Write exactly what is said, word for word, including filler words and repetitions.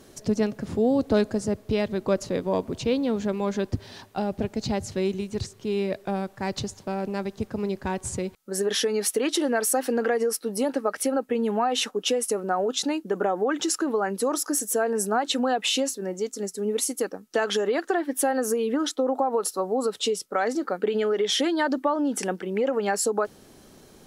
Студент КФУ только за первый год своего обучения уже может э, прокачать свои лидерские э, качества, навыки коммуникации. В завершении встречи Ленар Сафин наградил студентов, активно принимающих участие в научной, добровольческой, волонтерской, социально значимой и общественной деятельности университета. Также ректор официально заявил, что руководство вуза в честь праздника приняло решение о дополнительном премировании особо